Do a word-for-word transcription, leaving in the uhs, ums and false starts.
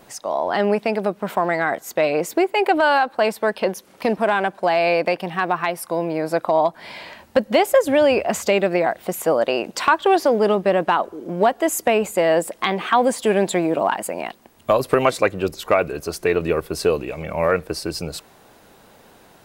school and we think of a performing arts space, we think of a place where kids can put on a play, they can have a high school musical. But this is really a state-of-the-art facility. Talk to us a little bit about what this space is and how the students are utilizing it. Well, it's pretty much like you just described it. It's a state-of-the-art facility. I mean, our emphasis in this